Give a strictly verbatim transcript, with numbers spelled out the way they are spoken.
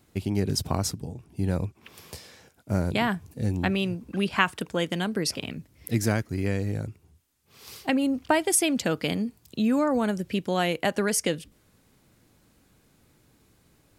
making it as possible, you know? Um, yeah. And I mean, we have to play the numbers game. Exactly. Yeah, yeah, yeah. I mean, by the same token, you are one of the people I, at the risk of